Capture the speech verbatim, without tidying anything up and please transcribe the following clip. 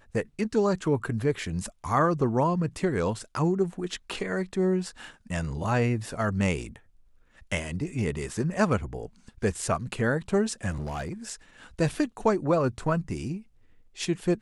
that intellectual convictions are the raw materials out of which characters and lives are made. And it is inevitable that some characters and lives that fit quite well at twenty should fit